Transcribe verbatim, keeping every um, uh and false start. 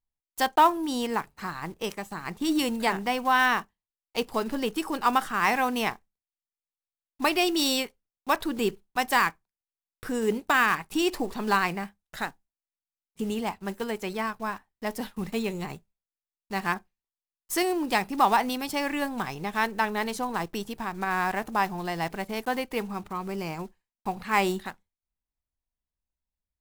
จะต้องมีหลักฐานเอกสารที่ยืนยันได้ว่าไอ้ผลผลิตที่คุณเอามาขายเราเนี่ยไม่ได้มีวัตถุดิบมาจากผืนป่าที่ถูกทำลายนะค่ะทีนี้แหละมันก็เลยจะยากว่าแล้วจะรู้ได้ยังไงนะคะซึ่งอย่างที่บอกว่าอันนี้ไม่ใช่เรื่องใหม่นะคะดังนั้นในช่วงหลายปีที่ผ่านมารัฐบาลของหลายๆประเทศก็ได้เตรียมความพร้อมไว้แล้วของไทย